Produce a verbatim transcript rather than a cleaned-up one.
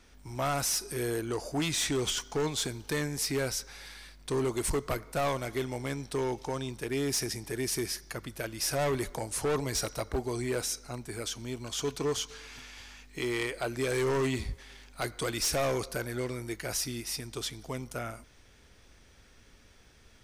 más eh, los juicios con sentencias, todo lo que fue pactado en aquel momento con intereses, intereses capitalizables, conformes, hasta pocos días antes de asumir nosotros, eh, al día de hoy actualizado está en el orden de casi ciento cincuenta